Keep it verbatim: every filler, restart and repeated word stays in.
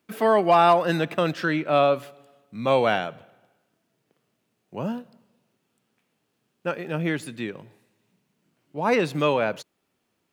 for a while in the country of Moab. What? Now, now here's the deal. Why is Moab